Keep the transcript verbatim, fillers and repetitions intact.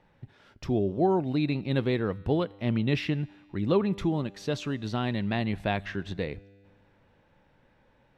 to a world-leading innovator of bullet, ammunition, reloading tool, and accessory design and manufacture today.